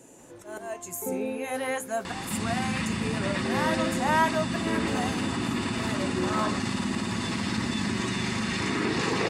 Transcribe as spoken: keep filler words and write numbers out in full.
But you see, it is the best way to heal a raggle, taggle, bear play, and it